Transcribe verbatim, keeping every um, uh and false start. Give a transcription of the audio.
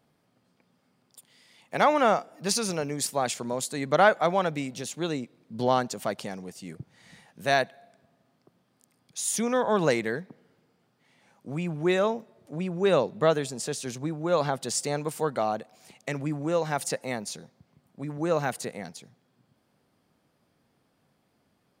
And I want to, this isn't a news flash for most of you, but I, I want to be just really blunt, if I can, with you, that sooner or later, we will, we will, brothers and sisters, we will have to stand before God, and we will have to answer. We will have to answer.